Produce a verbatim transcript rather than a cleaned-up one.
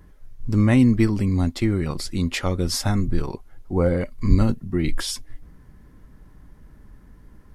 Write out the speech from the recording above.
The main building materials in Chagall Sandville were mud bricks.